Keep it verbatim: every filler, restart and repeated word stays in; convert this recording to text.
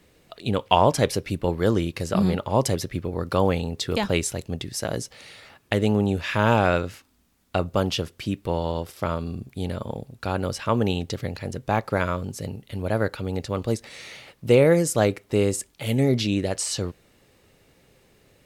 you know, all types of people really, because mm-hmm. I mean, all types of people were going to a yeah. place like Medusa's. I think when you have a bunch of people from, you know, God knows how many different kinds of backgrounds and, and whatever coming into one place, there is like this energy that's sur-